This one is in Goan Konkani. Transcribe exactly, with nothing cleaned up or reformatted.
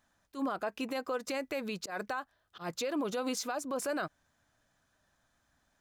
तूं म्हाका कितें करचें तें विचारता हाचेर म्हजो विस्वास बसना.